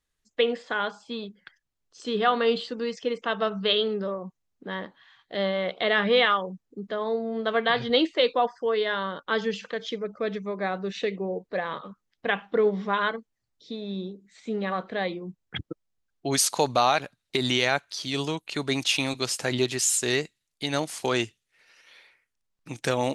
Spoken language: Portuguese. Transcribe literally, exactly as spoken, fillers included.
pensar se, se realmente tudo isso que ele estava vendo, né, é, era real. Então, na verdade, nem sei qual foi a, a justificativa que o advogado chegou para para provar que sim, ela traiu. O Escobar, ele é aquilo que o Bentinho gostaria de ser e não foi. Então,